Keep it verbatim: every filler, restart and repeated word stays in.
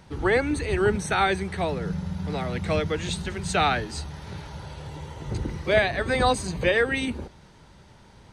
The rims and rim size and color. Well, not really color, but just different size. But yeah, everything else is very